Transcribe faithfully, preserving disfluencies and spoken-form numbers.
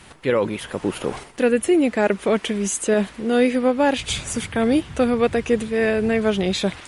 Pierogi z kapustą. Tradycyjnie karp oczywiście. No i chyba barszcz z uszkami. To chyba takie dwie najważniejsze.